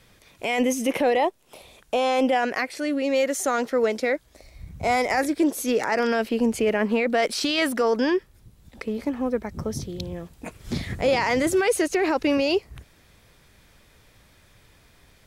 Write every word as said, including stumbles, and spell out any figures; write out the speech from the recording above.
And this is Dakota. And um, actually we made a song for Winter. And as you can see, I don't know if you can see it on here, but she is golden. Okay, you can hold her back close to you, you know. Uh, yeah, and this is my sister helping me.